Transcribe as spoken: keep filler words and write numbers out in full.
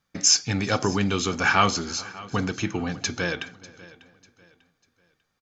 lights in the upper windows of the houses when the people went to bed.